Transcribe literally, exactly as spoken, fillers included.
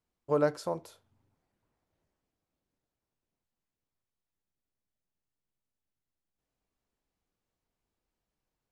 Relaxante.